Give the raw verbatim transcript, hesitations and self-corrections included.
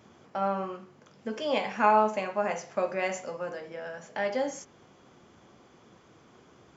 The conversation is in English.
um looking at how Singapore has progressed over the years I just